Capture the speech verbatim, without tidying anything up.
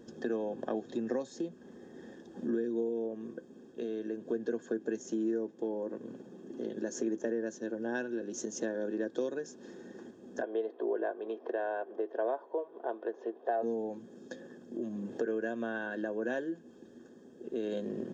ministro Agustín Rossi. Luego eh, el encuentro fue presidido por eh, la secretaria de la CEDERONAR, la licenciada Gabriela Torres. También estuvo la ministra de Trabajo. Han presentado un programa laboral en